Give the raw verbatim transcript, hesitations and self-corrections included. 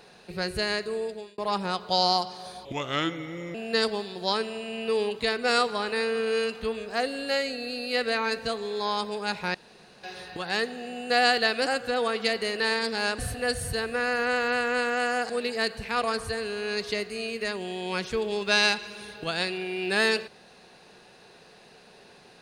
فزادوهم رهقا وأنهم ظنوا كما ظننتم أن لن يبعث الله أحد وأنا لمسنا فوجدناها مثل السماء ملئت حرسا شديدا وشهبا وأنا